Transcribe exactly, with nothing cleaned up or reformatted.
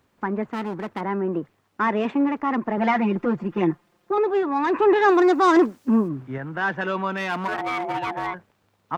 പഞ്ചസാര ഇവിടെ തരാൻ വേണ്ടി ആ റേഷൻ കടക്കാരൻ പ്രകലാദം എടുത്തു വെച്ചിരിക്കുകയാണ്. ഒന്ന് പോയി വാങ്ങിക്കൊണ്ടിരാൻ പറഞ്ഞപ്പോ അവന് എന്താ ശലോമോനെ അമ്മ